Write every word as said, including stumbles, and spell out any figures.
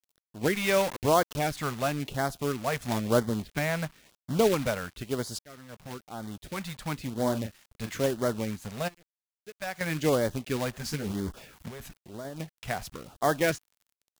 radio broadcaster Len Casper, lifelong Red Wings fan. No one better to give us a scouting report on the twenty twenty-one Detroit Red Wings than Len. Sit back and enjoy. I think you'll like this interview with Len Casper. Our guest